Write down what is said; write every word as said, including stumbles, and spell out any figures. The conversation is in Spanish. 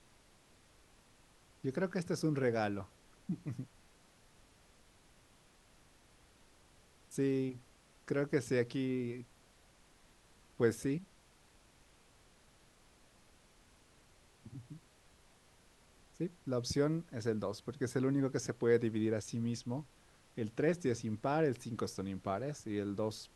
Yo creo que este es un regalo. Sí, creo que sí, aquí, pues sí. Sí, la opción es el dos porque es el único que se puede dividir a sí mismo. El tres es impar, el cinco son impares y el dos